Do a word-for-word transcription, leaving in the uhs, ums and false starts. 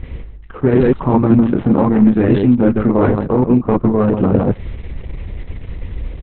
Creative Commons is an organization that provides open copyright license.